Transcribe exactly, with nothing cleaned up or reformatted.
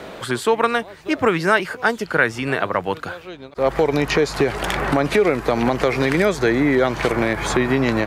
Усы собраны и проведена их антикоррозийная обработка. Опорные части монтируем, там монтажные гнезда и анкерные соединения.